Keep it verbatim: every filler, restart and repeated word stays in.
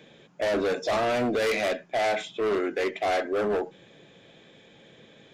At the time they had passed through, they tied river